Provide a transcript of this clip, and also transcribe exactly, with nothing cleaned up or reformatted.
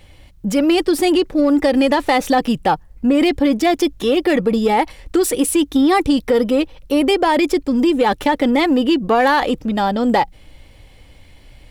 जे में तुसें गी फोन करने दा फैसला कीता, मेरे फ्रिज्जै च केह् गड़बड़ी ऐ, तुस इस्सी कि'यां ठीक करगे, एह्दे बारे च तुं'दी व्याख्या कन्नै मिगी बड़ा इतमीनान होंदा ऐ।